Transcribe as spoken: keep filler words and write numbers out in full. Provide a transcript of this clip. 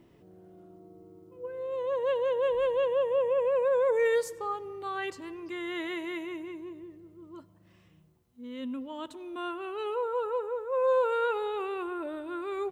Where is the nightingale? In what mirth